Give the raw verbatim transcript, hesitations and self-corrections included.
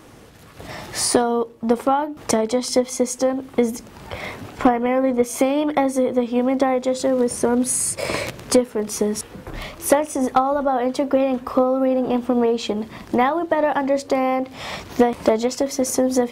So the frog digestive system is primarily the same as the human digestive with some differences. Science is all about integrating and correlating information. Now we better understand the digestive systems of